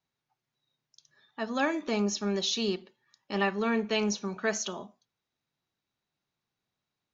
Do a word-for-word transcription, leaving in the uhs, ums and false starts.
I've learned things from the sheep, and I've learned things from Crystal.